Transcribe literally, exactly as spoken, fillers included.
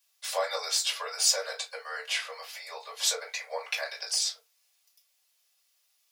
Finalists for the Senate emerge from a field of seventy-one candidates.